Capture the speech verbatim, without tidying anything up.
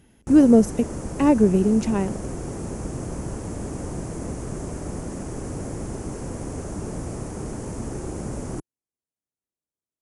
You are the most ag aggravating child.